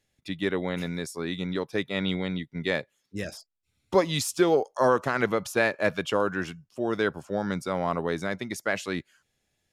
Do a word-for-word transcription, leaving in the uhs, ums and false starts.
to get a win in this league, and you'll take any win you can get. Yes. But you still are kind of upset at the Chargers for their performance in a lot of ways. And I think especially